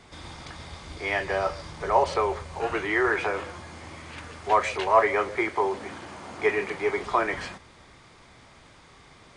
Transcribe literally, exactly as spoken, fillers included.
And uh, but also over the years I've watched a lot of young people get into giving clinics.